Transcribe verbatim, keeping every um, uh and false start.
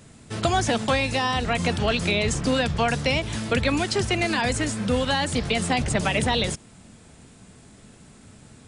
¿Cómo se juega el racquetball, que es tu deporte? Porque muchos tienen a veces dudas y piensan que se parece al